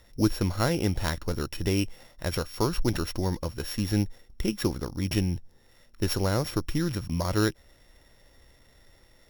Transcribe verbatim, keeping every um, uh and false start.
with some high-impact weather today as our first winter storm of the season takes over the region. This allows for periods of moderate